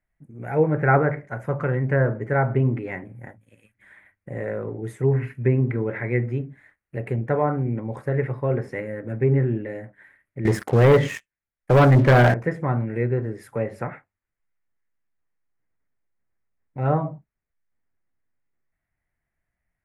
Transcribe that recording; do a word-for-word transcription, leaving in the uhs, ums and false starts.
اول ما تلعبها هتفكر ان انت بتلعب بينج يعني يعني آه، وظروف بينج والحاجات دي. لكن طبعا مختلفة خالص آه، ما بين ال- الاسكواش. طبعا انت تسمع عن رياضة الاسكواش صح؟ اه.